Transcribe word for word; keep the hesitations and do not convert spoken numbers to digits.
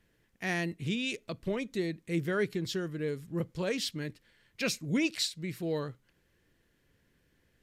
And he appointed a very conservative replacement just weeks before